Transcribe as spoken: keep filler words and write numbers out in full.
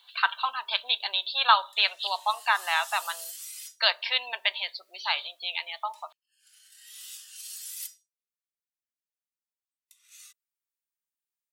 ขัดข้องทางเทคนิคอันนี้ที่เราเตรียมตัวป้องกันแล้วแต่มันเกิดขึ้นมันเป็นเหตุสุดวิสัยจริงๆอันนี้ต้องขอ